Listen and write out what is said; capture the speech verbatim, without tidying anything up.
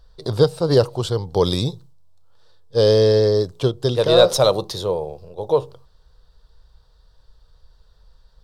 δεν θα διαρκούσε πολύ. Ε, και τελικά... Γιατί ήταν τσαλαβούτης ο κόκκος.